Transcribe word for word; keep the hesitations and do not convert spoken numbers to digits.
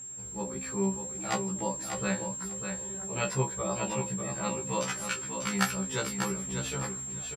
what we call what we out the box play. We're going to talk about how monkey being out the box means I've just bought it from the shop.